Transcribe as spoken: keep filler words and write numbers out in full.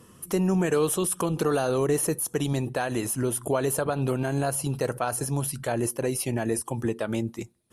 Existen numerosos controladores experimentales, los cuales abandonan las interfaces musicales tradicionales completamente.